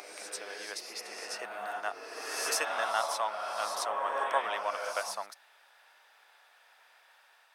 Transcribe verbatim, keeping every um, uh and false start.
to a U S B stick. It's hidden in that. It's hidden in that song um, somewhere. Probably one of the best songs.